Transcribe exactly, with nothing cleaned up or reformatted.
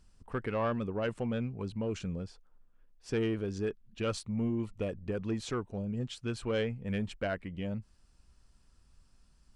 The crooked arm of the rifleman was motionless, save as it just moved that deadly circle an inch this way, an inch back again.